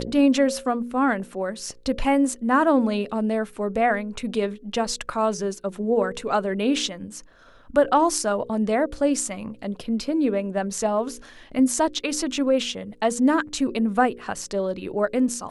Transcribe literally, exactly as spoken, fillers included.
dangers from foreign force depends not only on their forbearing to give just causes of war to other nations, but also on their placing and continuing themselves in such a situation as not to invite hostility or insult.